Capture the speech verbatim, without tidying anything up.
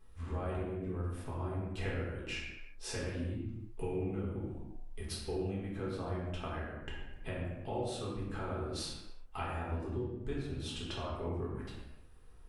"Riding your fine carriage," said he. "Oh no, it's only because I am tired, and also because I have a little business to talk over with you."